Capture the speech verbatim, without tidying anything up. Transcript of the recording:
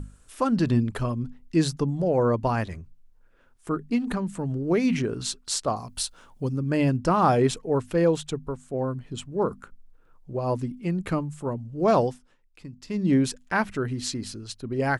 Funded income is the more abiding, for income from wages stops when the man dies or fails to perform his work, while the income from wealth continues after he ceases to be active.